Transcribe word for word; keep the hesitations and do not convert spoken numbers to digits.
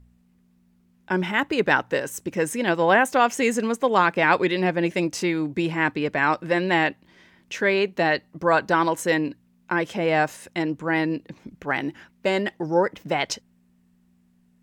I'm happy about this because, you know, the last offseason was the lockout. We didn't have anything to be happy about. Then that trade that brought Donaldson, I K F, and Bren, Bren, Ben Rortvedt